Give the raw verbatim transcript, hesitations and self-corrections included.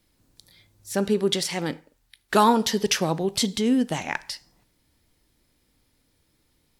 Some people just haven't gone to the trouble to do that.